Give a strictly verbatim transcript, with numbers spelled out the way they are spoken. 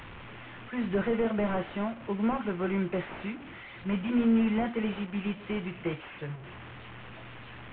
Plus de réverbération augmente le volume perçu, mais diminue l'intelligibilité du texte.